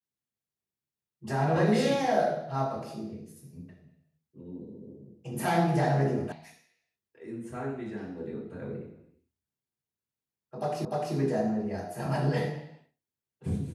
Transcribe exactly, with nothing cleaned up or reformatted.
जानवर है, हाँ पक्षी है। इंसान भी जानवर ही होता है। इंसान भी जानवर ही होता है भाई। पक्षी पक्षी भी जानवर ही, हाथ से मान ले।